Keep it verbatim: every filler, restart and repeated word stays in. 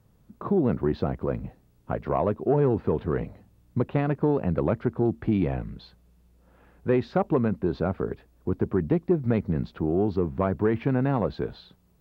coolant recycling, hydraulic oil filtering, mechanical and electrical P Ms. They supplement this effort with the predictive maintenance tools of vibration analysis,